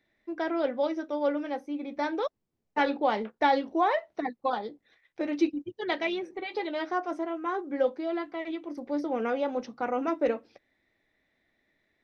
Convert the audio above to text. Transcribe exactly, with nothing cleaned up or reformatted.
Un carro del Boys a todo volumen así gritando, tal cual, tal cual, tal cual. Pero chiquitito, la calle estrecha que no dejaba pasar a más, bloqueó la calle, por supuesto, bueno, no había muchos carros más, pero